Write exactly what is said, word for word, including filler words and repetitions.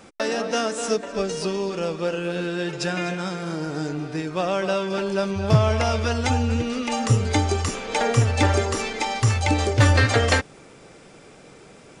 दास पजोर वर जाना दिवाड़ा वलम वाड़ा वलन